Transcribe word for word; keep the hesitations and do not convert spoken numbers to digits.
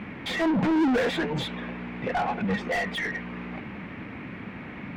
"Simple lessons," the alchemist answered.